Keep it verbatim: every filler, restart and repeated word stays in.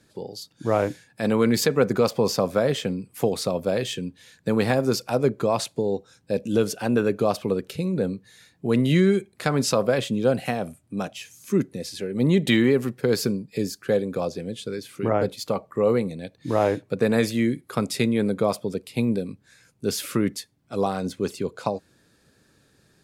Gospels. Right. And when we separate the gospel of salvation for salvation, then we have this other gospel that lives under the gospel of the kingdom. When you come in salvation, you don't have much fruit necessarily. I mean, you do. Every person is created in God's image, so there's fruit, right. but you start growing in it. Right. But then as you continue in the gospel of the kingdom, this fruit aligns with your culture.